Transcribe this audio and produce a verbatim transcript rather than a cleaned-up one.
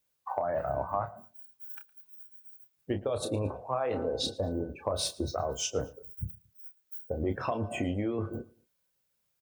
quiet our heart. Because in quietness and in trust is our strength. When we come to you